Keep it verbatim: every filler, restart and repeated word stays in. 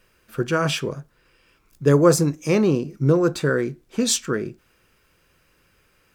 for Joshua. There wasn't any military history